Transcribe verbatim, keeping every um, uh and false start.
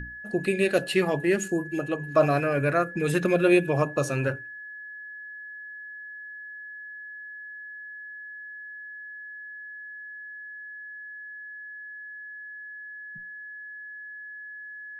Cooking एक अच्छी hobby है, फूड मतलब बनाना वगैरह, मुझे तो मतलब ये बहुत पसंद है।